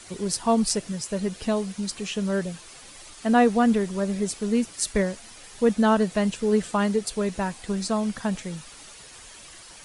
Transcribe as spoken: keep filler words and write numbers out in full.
It was homesickness that had killed Mister Shimerda, and I wondered whether his released spirit would not eventually find its way back to his own country.